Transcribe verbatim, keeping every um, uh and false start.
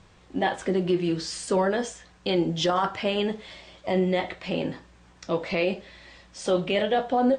That's going to give you soreness in jaw pain and neck pain. Okay, so get it up on the